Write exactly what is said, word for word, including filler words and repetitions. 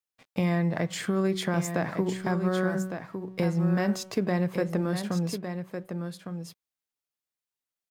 And I truly trust and that whoever trust that whoever is meant to benefit the most from this benefit the most from this